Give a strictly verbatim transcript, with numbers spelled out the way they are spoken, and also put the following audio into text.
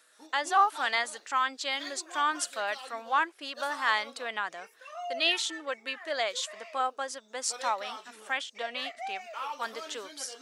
As often as the truncheon was transferred from one feeble hand to another, the nation would be pillaged for the purpose of bestowing a fresh donative on the troops.